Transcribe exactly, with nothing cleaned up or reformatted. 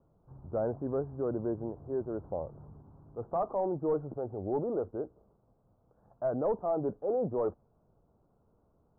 Dynasty versus Joy Division, here's the response. The Stockholm Joy suspension will be lifted. At no time did any Joy